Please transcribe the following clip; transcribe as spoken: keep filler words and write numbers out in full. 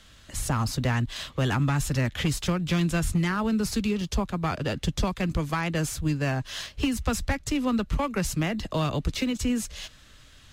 South Sudan. Well, Ambassador Chris Trott joins us now in the studio to talk about uh, to talk and provide us with uh, his perspective on the progress made or opportunities